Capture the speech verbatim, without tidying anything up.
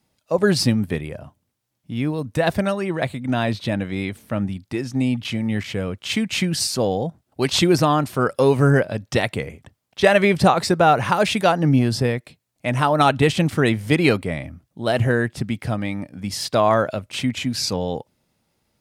Over Zoom video. You will definitely recognize Genevieve from the Disney Junior show Choo Choo Soul, which she was on for over a decade. Genevieve talks about how she got into music and how an audition for a video game led her to becoming the star of Choo Choo Soul.